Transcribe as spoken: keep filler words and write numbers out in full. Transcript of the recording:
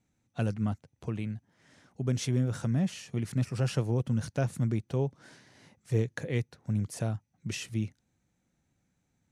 על אדמת פולין. הוא בן שבעים וחמש, ולפני שלושה שבועות הוא נחטף מביתו, וכעת הוא נמצא בשבי